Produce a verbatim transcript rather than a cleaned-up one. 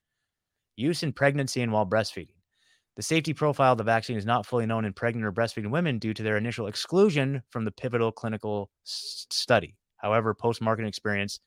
Use in pregnancy and while breastfeeding. The safety profile of the vaccine is not fully known in pregnant or breastfeeding women due to their initial exclusion from the pivotal clinical s- study. However, post-marketing experience